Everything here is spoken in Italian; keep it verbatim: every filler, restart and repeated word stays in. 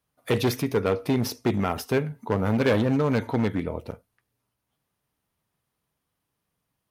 È gestita dal Team Speedmaster con Andrea Iannone come pilota.